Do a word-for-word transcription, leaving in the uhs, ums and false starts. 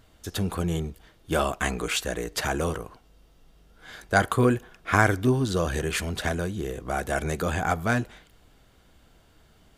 ستون کنین یا انگشتر طلا رو. در کل هر دو ظاهرشون طلاییه و در نگاه اول